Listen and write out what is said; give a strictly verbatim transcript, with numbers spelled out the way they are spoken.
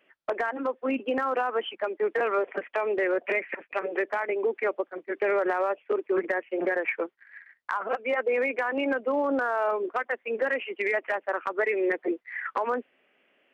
پګانو په کوی کې نه اورا بشي کمپیوټر و سیستم دی و ټریک سیستم ریکارډینګو کې په کمپیوټر ولا आवाज سور کې ولدا سنگر شو هغه بیا دیوی غاني نه دون غټه سنگر شي چې بیا چا سره خبرې نه کوي او من